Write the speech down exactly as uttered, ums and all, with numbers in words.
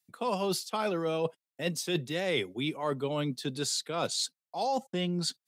co-host Tyler O, and today we are going to discuss all things